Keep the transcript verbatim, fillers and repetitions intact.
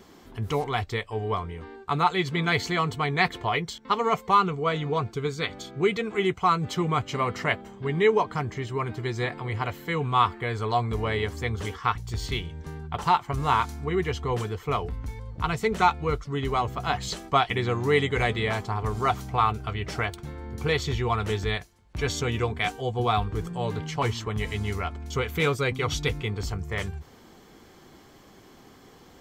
and don't let it overwhelm you. And that leads me nicely on to my next point. Have a rough plan of where you want to visit. We didn't really plan too much of our trip. We knew what countries we wanted to visit, and we had a few markers along the way of things we had to see. Apart from that, we were just going with the flow. And I think that worked really well for us. But it is a really good idea to have a rough plan of your trip, the places you want to visit, just so you don't get overwhelmed with all the choice when you're in Europe. So it feels like you're sticking to something.